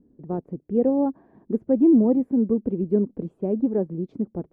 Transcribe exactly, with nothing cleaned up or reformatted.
двадцать первого господин Моррисон был приведен к присяге в различных портретах.